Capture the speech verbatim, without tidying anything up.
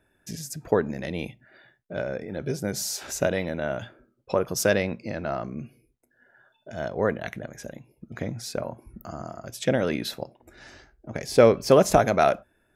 it's important in any uh, in a business setting, in a political setting, in um, uh, or in an academic setting. Okay, so uh, it's generally useful. Okay, so so let's talk about